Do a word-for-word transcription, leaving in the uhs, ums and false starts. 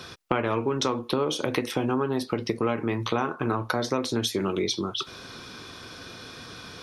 Per a alguns autors, aquest fenomen és particularment clar en el cas dels nacionalismes.